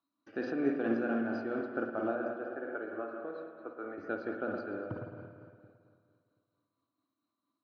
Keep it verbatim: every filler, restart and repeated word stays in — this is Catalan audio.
Existeixen diferents denominacions per parlar dels tres territoris bascos sota administració francesa.